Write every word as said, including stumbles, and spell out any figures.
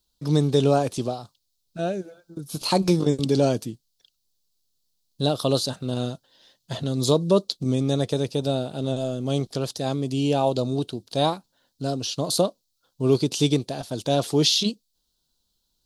من دلوقتي بقى. آه، تتحجج من دلوقتي. لا خلاص، احنا احنا نظبط، بما ان انا كده كده انا ماينكرافت يا عم دي اقعد اموت وبتاع. لا مش ناقصه. وروكيت ليج انت قفلتها في وشي.